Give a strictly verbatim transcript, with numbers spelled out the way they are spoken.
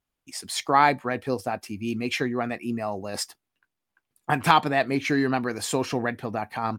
subscribe, red pills dot t v. Make sure you're on that email list. On top of that, make sure you're a member of the social red pill dot com